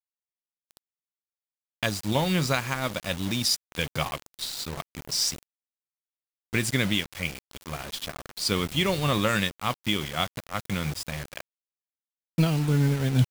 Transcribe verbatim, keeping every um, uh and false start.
As long as I have at least the goggles so I can see. But it's going to be a pain with Last Chapter. So if you don't want to learn it, I feel you. I, I can understand that. No, I'm learning it right now.